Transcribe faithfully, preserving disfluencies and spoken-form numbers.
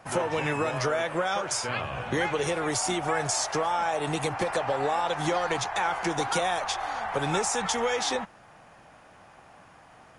For when you run drag routes, you're able to hit a receiver in stride, and he can pick up a lot of yardage after the catch. But in this situation,